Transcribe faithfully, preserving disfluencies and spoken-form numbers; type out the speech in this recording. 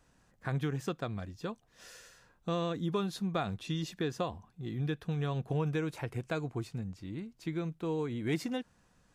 강조를 했었단 말이죠. 어, 이번 순방 지 이십에서 윤 대통령 공언대로 잘 됐다고 보시는지, 지금 또 이 외신을